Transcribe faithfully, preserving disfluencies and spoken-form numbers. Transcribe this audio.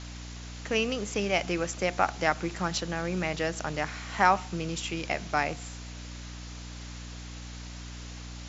Clinics say that they will step up their precautionary measures on their health ministry advice.